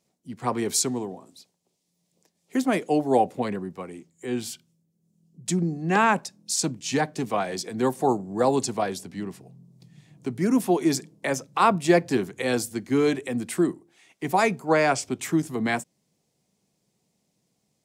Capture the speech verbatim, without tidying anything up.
you probably have similar ones. Here's my overall point, everybody, is do not subjectivize and therefore relativize the beautiful. The beautiful is as objective as the good and the true. If I grasp the truth of a math